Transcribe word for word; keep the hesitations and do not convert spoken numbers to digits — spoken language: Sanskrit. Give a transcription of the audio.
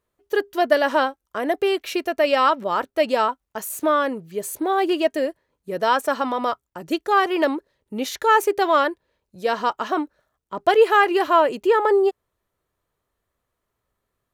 नेतृत्वदलः अनपेक्षिततया वार्तया अस्मान् व्यस्माययत् यदा सः मम अधिकारिणं निष्कासितवान्, यः अहम् अपरिहार्यः इति अमन्ये।